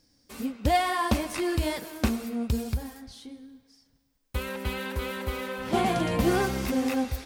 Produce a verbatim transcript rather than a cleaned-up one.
You better get to get on your goodbye shoes. Hey, good girl.